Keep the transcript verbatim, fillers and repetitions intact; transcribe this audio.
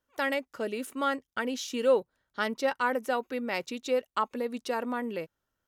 ताणें खलीफमान आनी शिरोव हांचे आड जावपी मॅचींचेर आपले विचार मांडले.